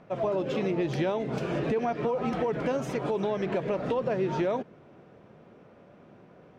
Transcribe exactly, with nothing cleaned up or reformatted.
Planaltina e região tem uma importância econômica para toda a região.